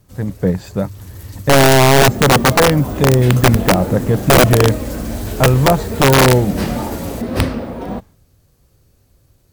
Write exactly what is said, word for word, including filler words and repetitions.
tempesta. È una storia potente e delicata che attinge al vasto